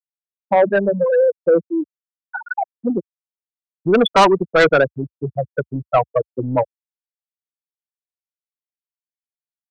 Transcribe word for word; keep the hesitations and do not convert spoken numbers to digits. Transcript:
call them in the way of places. I'm going to start with the players that I think have set themselves up the most.